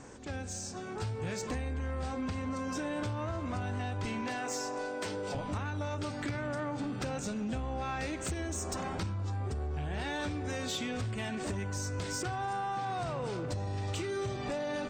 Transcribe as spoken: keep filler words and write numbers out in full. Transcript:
Stress. There's danger of me losing all of my happiness. For I love a girl who doesn't know I exist, and this you can fix. So Cupid,